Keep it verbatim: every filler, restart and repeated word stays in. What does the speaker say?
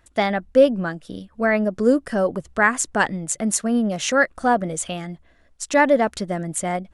Then a big monkey, wearing a blue coat with brass buttons and swinging a short club in his hand, strutted up to them and said,